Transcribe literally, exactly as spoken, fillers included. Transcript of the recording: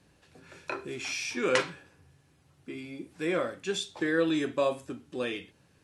They should be, they are just barely above the blade.